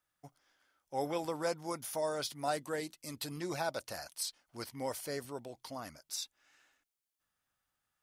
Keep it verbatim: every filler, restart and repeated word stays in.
Or will the redwood forest migrate into new habitats with more favorable climates?